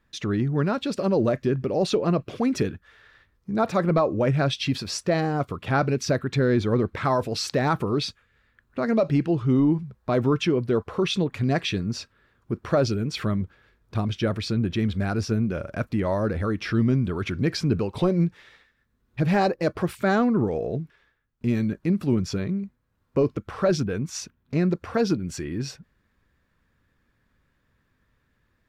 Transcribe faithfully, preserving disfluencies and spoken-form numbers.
history who are not just unelected, but also unappointed. You're not talking about White House chiefs of staff or cabinet secretaries or other powerful staffers. We're talking about people who, by virtue of their personal connections with presidents from Thomas Jefferson to James Madison to F D R to Harry Truman to Richard Nixon to Bill Clinton, have had a profound role in influencing both the presidents and the presidencies